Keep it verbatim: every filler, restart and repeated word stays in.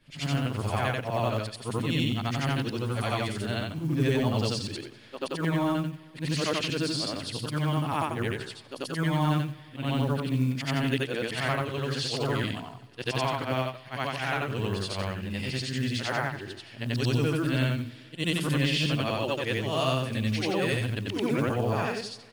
I'm trying to provide a product for me. I'm trying to deliver value for them. Who do they want to listen to? They'll bring on construction business owners. They'll bring on operators. They'll bring on anyone working, trying to get a Caterpillar historian on to talk about how Caterpillar started and the history of these tractors and deliver them information about what they love and enjoy and do in their whole lives.